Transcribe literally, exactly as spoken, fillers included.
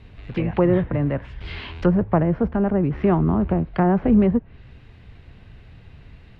puede desprenderse. Entonces, para eso está la revisión, ¿no? Cada seis meses